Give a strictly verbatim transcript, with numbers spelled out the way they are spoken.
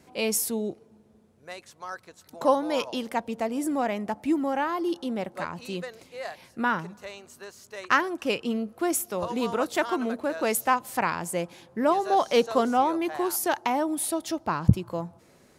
e su come il capitalismo renda più morali i mercati. Ma anche in questo libro c'è comunque questa frase: l'homo economicus è un sociopatico.